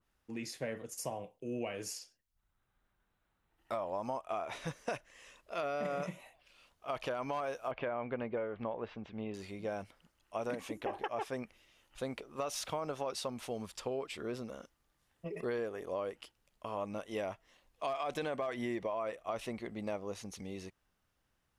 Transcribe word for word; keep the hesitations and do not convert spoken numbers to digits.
Least favorite song always. Oh, I might. Uh, uh, okay, I might. Okay, I'm gonna go with not listen to music again. I don't think I. I think. I think that's kind of like some form of torture, isn't it? Really, like. Oh no, yeah. I, I don't know about you, but I, I think it would be never listen to music.